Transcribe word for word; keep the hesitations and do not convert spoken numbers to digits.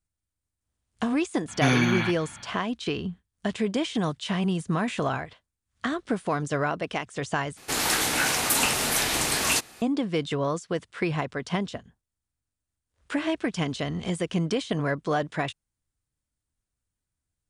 A recent study reveals Tai Chi, a traditional Chinese martial art, outperforms aerobic exercise in individuals with prehypertension. Prehypertension is a condition where blood pressure